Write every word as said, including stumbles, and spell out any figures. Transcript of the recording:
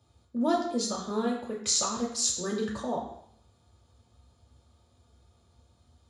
What is the high, quixotic, splendid call?